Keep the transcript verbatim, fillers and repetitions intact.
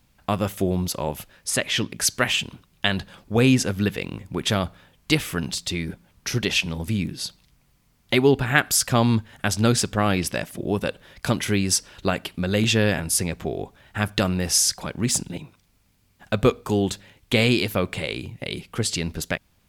other forms of sexual expression, and ways of living which are different to traditional views. It will perhaps come as no surprise, therefore, that countries like Malaysia and Singapore have done this quite recently. A book called Gay If Okay, A Christian Perspective,